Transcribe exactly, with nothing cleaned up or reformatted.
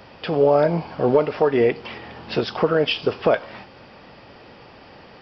to one, or one to forty-eight, so it's quarter inch to the foot.